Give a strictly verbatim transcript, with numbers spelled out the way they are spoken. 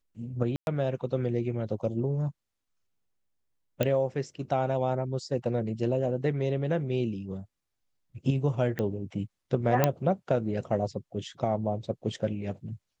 भैया मेरे को तो मिलेगी, मैं तो कर लूंगा। अरे ऑफिस की ताना वाना मुझसे इतना नहीं झेला जाता था, मेरे में ना मेल ईगो है, ईगो हर्ट हो गई थी, तो मैंने अपना कर दिया खड़ा, सब कुछ काम वाम सब कुछ कर लिया अपने।